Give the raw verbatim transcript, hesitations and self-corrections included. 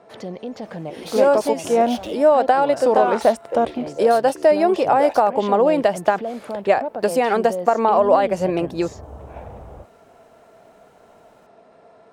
Joo, siis, joo, tämä oli surullisesta tarinasta. Joo, tästä on jonkin aikaa, kun mä luin tästä. Ja tosiaan on tästä varmaan ollut aikaisemminkin juttu.